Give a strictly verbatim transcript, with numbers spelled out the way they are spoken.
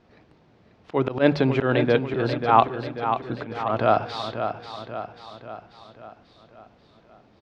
for the Lenten journey that is about to confront us.